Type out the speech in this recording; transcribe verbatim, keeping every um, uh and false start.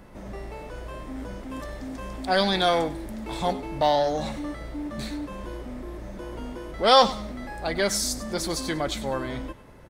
I only know hump ball. Well, I guess this was too much for me.